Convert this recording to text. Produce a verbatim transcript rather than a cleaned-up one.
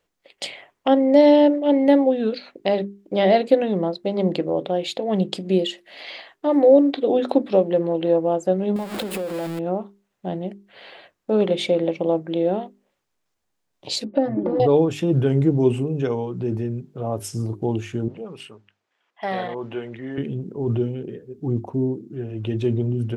Annem annem uyur. Er, yani erken uyumaz. Benim gibi o da işte on iki bir. Ama onda da uyku problemi oluyor bazen. Uyumakta zorlanıyor. Hani öyle şeyler olabiliyor. İşte ben de Burada o şey döngü bozulunca o dediğin rahatsızlık oluşuyor biliyor musun? Yani he, o döngüyü, o döngü, uyku e, gece gündüz